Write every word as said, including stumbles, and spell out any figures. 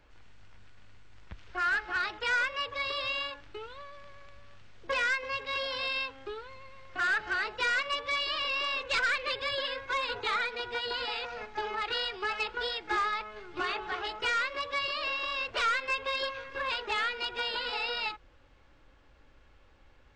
हाँ हाँ जान गए जान गए हाँ हाँ जान गए जान गए पहचान गए तुम्हारे मन की बात मैं पहचान गए जान गए पहचान गए।